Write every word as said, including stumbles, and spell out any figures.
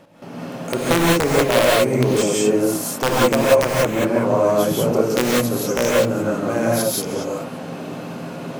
The things that we have in English is that we don't have to memorize, but the things that are in the Mass